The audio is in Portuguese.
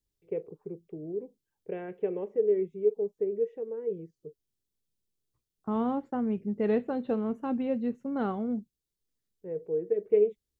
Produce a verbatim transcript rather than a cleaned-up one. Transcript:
que é para o futuro, para que a nossa energia consiga chamar isso. Nossa, amiga, interessante. Eu não sabia disso, não. É, pois é, porque a gente